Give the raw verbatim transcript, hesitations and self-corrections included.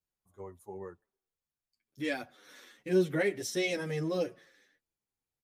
going forward. Yeah, it was great to see. And I mean, look,